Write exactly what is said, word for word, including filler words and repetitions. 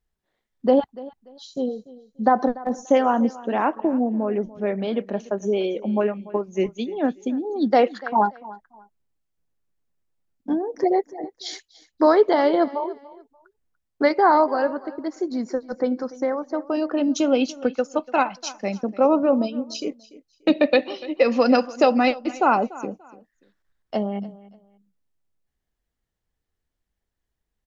De repente, dá pra, sei lá, misturar com o molho vermelho pra fazer um molho rosézinho, assim, e daí ficar. Hum, interessante. Boa ideia. Vou... Legal, agora eu vou ter que decidir se eu tento o seu ou se eu ponho o creme de leite, porque eu sou prática, então provavelmente eu vou na opção mais fácil. É,